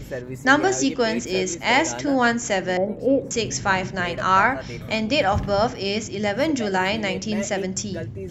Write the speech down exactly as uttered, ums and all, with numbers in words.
Number sequence is S two one seven eight six five nine R and date of birth is eleventh July nineteen seventy.